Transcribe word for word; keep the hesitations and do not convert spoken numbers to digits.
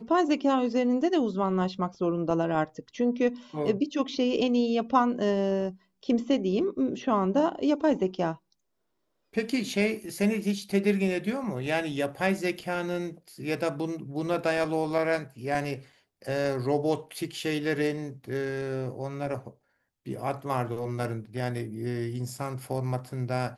Yapay zeka üzerinde de uzmanlaşmak zorundalar artık. Çünkü e, Evet. birçok şeyi en iyi yapan e, kimse diyeyim m, şu anda yapay zeka. Peki şey seni hiç tedirgin ediyor mu? Yani yapay zekanın ya da bun- buna dayalı olarak yani e, robotik şeylerin e, onlara bir ad vardı onların yani e, insan formatında